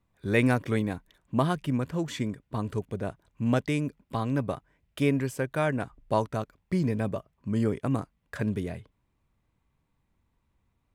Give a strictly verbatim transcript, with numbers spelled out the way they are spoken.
ꯂꯩꯉꯥꯛꯂꯣꯏꯅ ꯃꯍꯥꯛꯀꯤ ꯃꯊꯧꯁꯤꯡ ꯄꯥꯡꯊꯣꯛꯄꯗ ꯃꯇꯦꯡ ꯄꯥꯡꯅꯕ ꯀꯦꯟꯗ꯭ꯔ ꯁꯔꯀꯥꯔꯅ ꯄꯥꯎꯇꯥꯛ ꯄꯤꯅꯅꯕ ꯃꯤꯑꯣꯏ ꯑꯃ ꯈꯟꯕ ꯌꯥꯏ꯫